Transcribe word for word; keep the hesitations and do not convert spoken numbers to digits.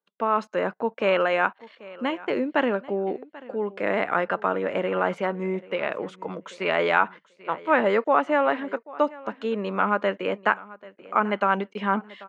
paastoja kokeilla. Ja näiden ympärillä kulkee aika paljon erilaisia myyttejä ja uskomuksia. Ja no, voihan joku asia olla ihan tottakin, niin me ajateltiin, että annetaan nyt ihan